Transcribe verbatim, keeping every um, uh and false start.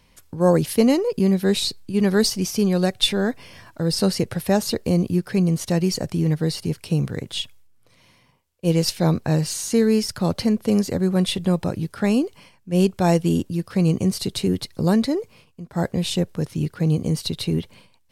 Rory Finnan, univers- University Senior Lecturer or Associate Professor in Ukrainian Studies at the University of Cambridge. It is from a series called ten Things Everyone Should Know About Ukraine, made by the Ukrainian Institute London in partnership with the Ukrainian Institute